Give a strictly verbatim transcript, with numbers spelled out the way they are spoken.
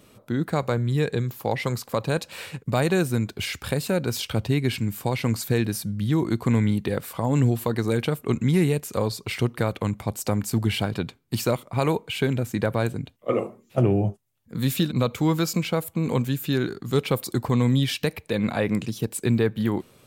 Böker bei mir im Forschungsquartett. Beide sind Sprecher des strategischen Forschungsfeldes Bioökonomie der Fraunhofer Gesellschaft und mir jetzt aus Stuttgart und Potsdam zugeschaltet. Ich sag hallo, schön, dass Sie dabei sind. Hallo. Hallo. Wie viel Naturwissenschaften und wie viel Wirtschaftsökonomie steckt denn eigentlich jetzt in der Bio?